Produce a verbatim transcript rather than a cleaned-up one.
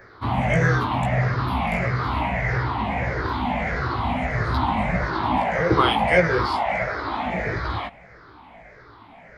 Oh my goodness.